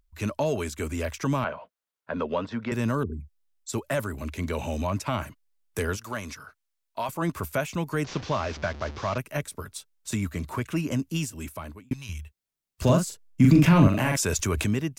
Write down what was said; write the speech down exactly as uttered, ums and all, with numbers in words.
can always go the extra mile, and the ones who get in early so everyone can go home on time. There's Grainger, offering professional-grade supplies backed by product experts so you can quickly and easily find what you need. Plus, you can count on access to a committed